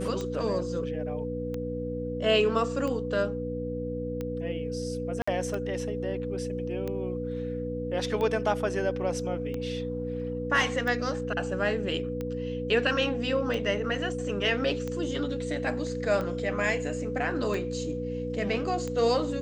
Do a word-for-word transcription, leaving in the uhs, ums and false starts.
Gostoso. Né, geral. É, e uma fruta. É isso. Mas é essa, essa ideia que você me deu. Eu acho que eu vou tentar fazer da próxima vez. Pai, você vai gostar, você vai ver. Eu também vi uma ideia, mas assim, é meio que fugindo do que você tá buscando, que é mais assim, pra noite. Que é bem gostoso.